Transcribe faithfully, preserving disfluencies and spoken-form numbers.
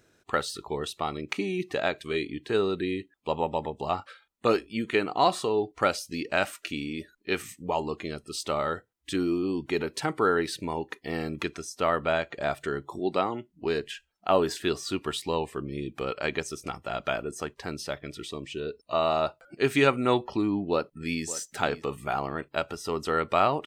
Press the corresponding key to activate utility, blah, blah, blah, blah, blah. But you can also press the F key if while looking at the star to get a temporary smoke and get the star back after a cooldown, which I always feel super slow for me, but I guess it's not that bad. It's like ten seconds or some shit. Uh, if you have no clue what these what type these... of Valorant episodes are about,